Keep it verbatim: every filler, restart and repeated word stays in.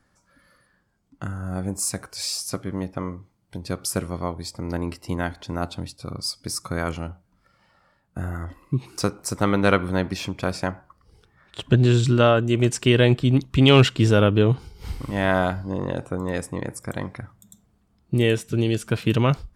A więc jak ktoś sobie mnie tam będzie obserwował gdzieś tam na LinkedInach czy na czymś, to sobie skojarzy, co, co tam będę robił w najbliższym czasie. Czy będziesz dla niemieckiej ręki pieniążki zarabiał? Nie, nie, nie, to nie jest niemiecka ręka. Nie jest to niemiecka firma?